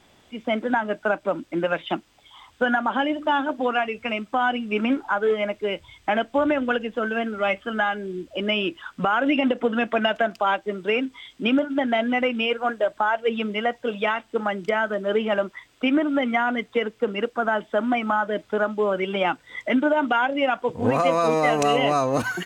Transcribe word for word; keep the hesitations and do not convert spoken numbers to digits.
சென்று நாங்க திறப்போம் இந்த வருஷம். ஸோ நான் மகளிருக்காக போராடி இருக்கேன், எம்பவரிங் விமென். அது எனக்கு நான் எப்பவுமே உங்களுக்கு சொல்லுவேன், நான் என்னை பாரதி கண்ட புதுமை பண்ணாதான் பார்க்கின்றேன். நிமிர்ந்த நன்னடை நேர்கொண்ட பார்வையும் நிலத்தில் யாருக்கும் அஞ்சாத நெறிகளும் திமிர்ந்த ஞான செருக்கும் இருப்பதால் செம்மை மாதர் திரும்புவதில்லையாம் என்றுதான் பாரதியார் அப்ப கூறிட்டே